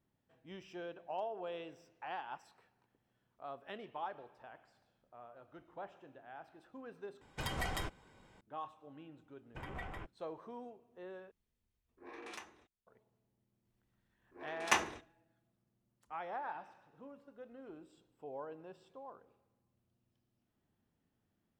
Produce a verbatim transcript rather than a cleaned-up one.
You should always ask of any Bible text, uh, a good question to ask is, who is this? Gospel means good news. So who is... And I asked, who is the good news for in this story?